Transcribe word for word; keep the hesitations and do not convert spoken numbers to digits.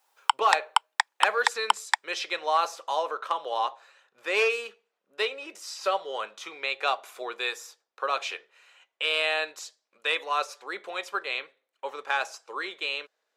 But ever since Michigan lost Oliver Cumwa, they they need someone to make up for this production. And they've lost three points per game over the past three games.